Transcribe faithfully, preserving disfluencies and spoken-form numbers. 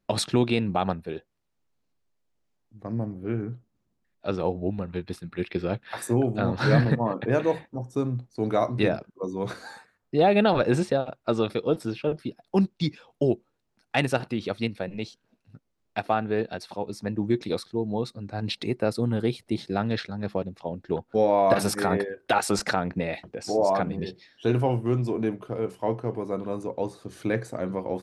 Aufs Klo gehen, wann man will. Wann man will. Also auch wo man will, bisschen blöd gesagt. Ach so, wo Ähm, man, ja, normal. Ja, doch, macht Sinn. So ein ja, Gartenpinkel oder so. ja, genau, weil es ist ja, also für uns ist es schon viel. Und die, oh, eine Sache, die ich auf jeden Fall nicht erfahren will als Frau, ist, wenn du wirklich aufs Klo musst und dann steht da so eine richtig lange Schlange vor dem Frauenklo. Boah, Das ist krank. nee. Das ist krank. Nee, das, das Boah, kann ich nee. nicht. Stell dir vor, wir würden so in dem Kö- Frauenkörper sein und dann so aus Reflex einfach auf